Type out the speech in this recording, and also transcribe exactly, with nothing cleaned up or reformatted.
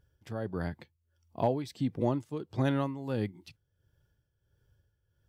Tribrac. Always keep one foot planted on the leg.